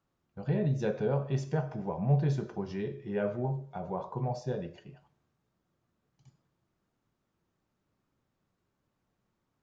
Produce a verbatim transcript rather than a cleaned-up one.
Le réalisateur espère pouvoir monter ce projet et avoue avoir commencé à l'écrire.